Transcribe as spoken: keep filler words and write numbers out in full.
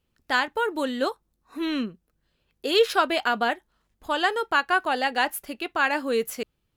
তারপর বলল, হুম, এই সবে আবার ফলানো পাকা কলা গাছ থেকে পাড়া হয়েছে।